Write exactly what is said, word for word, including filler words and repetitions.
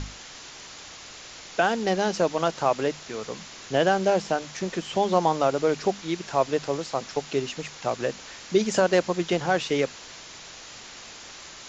Ben nedense buna tablet diyorum. Neden dersen, çünkü son zamanlarda böyle çok iyi bir tablet alırsan, çok gelişmiş bir tablet, bilgisayarda yapabileceğin her şeyi yap